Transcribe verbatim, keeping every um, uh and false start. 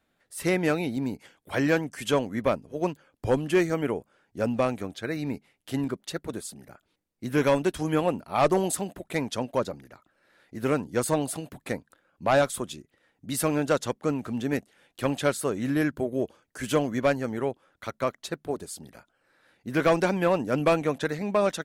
세 명이 이미 관련 규정 위반 혹은 범죄 혐의로 연방경찰에 이미 긴급 체포됐습니다. 이들 가운데 두 명은 아동 성폭행 전과자입니다. 이들은 여성 성폭행, 마약 소지, 미성년자 접근 금지 및 경찰서 일일 보고 규정 위반 혐의로 각각 체포됐습니다. 이들 가운데 한 명은 연방경찰이 행방을 찾기